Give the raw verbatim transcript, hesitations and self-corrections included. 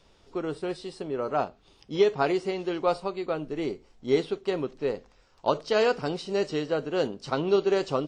그릇을 씻음이러라. 이에 바리새인들과 서기관들이 예수께 묻되 어찌하여 당신의 제자들은 장로들의 전